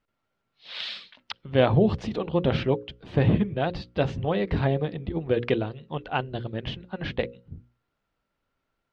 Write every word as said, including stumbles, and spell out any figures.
Wer hochzieht und runterschluckt, verhindert, dass neue Keime in die Umwelt gelangen und andere Menschen anstecken.